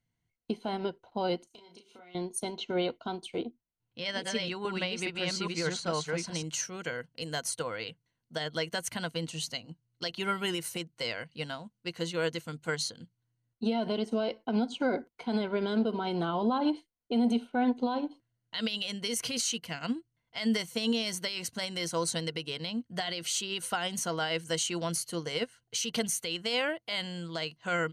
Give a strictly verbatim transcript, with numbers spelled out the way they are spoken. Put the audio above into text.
if I'm a poet in a different century or country. Yeah, that's it. You would maybe perceive yourself as an intruder in that story. That like that's kind of interesting. Like you don't really fit there, you know, because you're a different person. Yeah, that is why I'm not sure. Can I remember my now life in a different life? I mean, in this case, she can. And the thing is, they explain this also in the beginning, that if she finds a life that she wants to live, she can stay there and like her